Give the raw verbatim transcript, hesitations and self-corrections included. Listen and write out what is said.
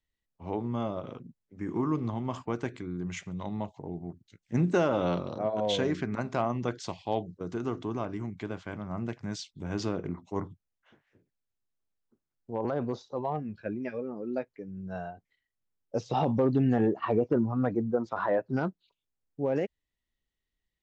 هما بيقولوا ان هما اخواتك اللي مش من امك وابوك. انت اه. شايف ان انت عندك صحاب تقدر تقول عليهم كده فعلا، عندك ناس بهذا القرب؟ والله بص، طبعا خليني اولا اقول لك ان الصحاب برضو من الحاجات المهمة جدا في حياتنا، ولكن